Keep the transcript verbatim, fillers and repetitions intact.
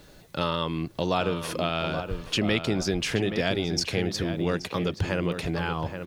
Um, a lot of uh, a lot of, Jamaicans uh, and Trinidadians Jamaicans and came Trinidadians to work came on the Panama Canal. On the Panama